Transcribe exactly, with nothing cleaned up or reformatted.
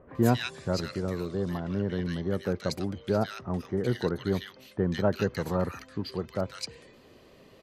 Se ha retirado de manera inmediata esta publicidad, aunque el colegio tendrá que cerrar sus puertas.